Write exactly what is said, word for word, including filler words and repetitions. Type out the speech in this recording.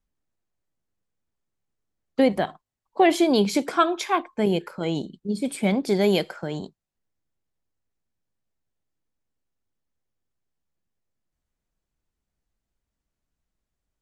对的，或者是你是 contract 的也可以，你是全职的也可以。